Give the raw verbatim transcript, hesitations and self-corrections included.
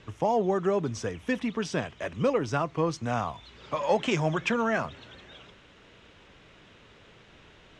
Fall wardrobe and save fifty percent at Miller's Outpost now. Uh, okay, Homer, turn around.